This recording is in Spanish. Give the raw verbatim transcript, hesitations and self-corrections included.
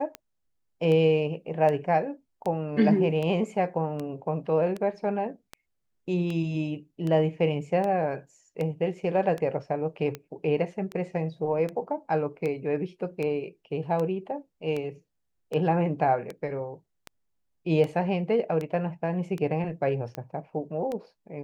eh, radical con la Ujú. gerencia, con, con todo el personal, y la diferencia es del cielo a la tierra. O sea, lo que fu- era esa empresa en su época a lo que yo he visto que, que es ahorita es, es lamentable, pero... Y esa gente ahorita no está ni siquiera en el país, o sea, está fumosa